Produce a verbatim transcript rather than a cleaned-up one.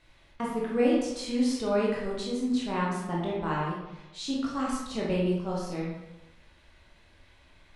As the great two-story coaches and trams thundered by, she clasped her baby closer.